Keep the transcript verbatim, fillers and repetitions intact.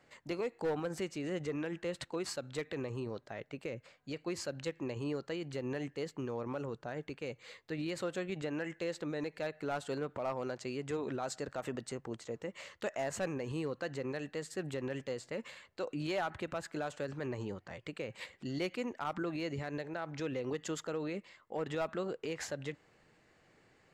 देखो एक कॉमन सी चीज़ है, जनरल टेस्ट कोई सब्जेक्ट नहीं होता है, ठीक है, ये कोई सब्जेक्ट नहीं होता, ये जनरल टेस्ट नॉर्मल होता है, ठीक है। तो ये सोचो कि जनरल टेस्ट मैंने क्या क्लास ट्वेल्व में पढ़ा होना चाहिए, जो लास्ट ईयर काफ़ी बच्चे पूछ रहे थे, तो ऐसा नहीं होता। जनरल टेस्ट सिर्फ जनरल टेस्ट है, तो ये आपके पास क्लास ट्वेल्व में नहीं होता है, ठीक है। लेकिन आप लोग ये ध्यान रखना, आप जो लैंग्वेज चूज़ करोगे और जो आप लोग एक सब्जेक्ट